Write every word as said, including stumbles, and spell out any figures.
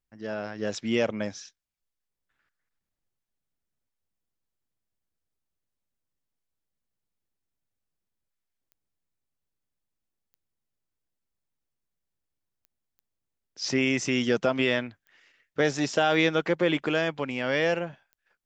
Ya, ya es viernes. Sí, sí, yo también. Pues sí estaba viendo qué película me ponía a ver,